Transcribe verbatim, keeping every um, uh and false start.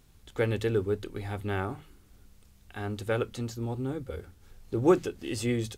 grenadilla wood that we have now and developed into the modern oboe. The wood that is used